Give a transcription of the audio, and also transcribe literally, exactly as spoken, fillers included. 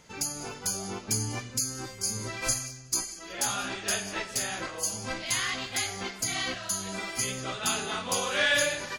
ali del pensiero, le ali del pensiero, vinto dall'amore.